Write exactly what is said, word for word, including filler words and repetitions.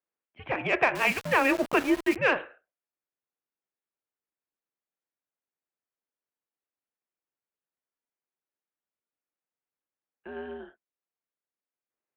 Chứ chẳng nhẽ cả ngày lúc nào em cũng cần yên tĩnh à? À.